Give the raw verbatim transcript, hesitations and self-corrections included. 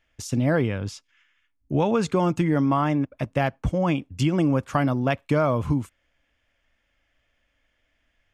scenarios. What was going through your mind at that point, dealing with trying to let go of who